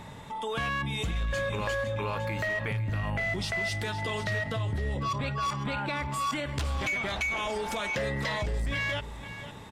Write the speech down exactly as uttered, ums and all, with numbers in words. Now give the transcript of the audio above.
Tu é perigo. Bloco, bloco de pentão. Os, os pentão de tambor. Fica que cê quer caô, vai ter caô.